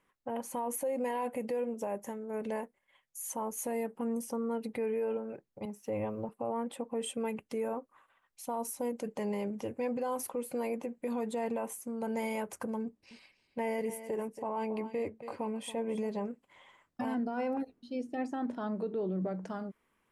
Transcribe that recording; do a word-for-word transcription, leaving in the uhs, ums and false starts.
Ben salsayı merak ediyorum zaten, böyle salsa yapan insanları görüyorum Instagram'da falan, çok hoşuma gidiyor. Salsayı da deneyebilirim. Yani bir dans kursuna gidip bir hocayla aslında neye yatkınım, neler isterim falan gibi konuşabilirim. Ben Aynen, daha yavaş bir şey istersen tango da olur. Bak, tango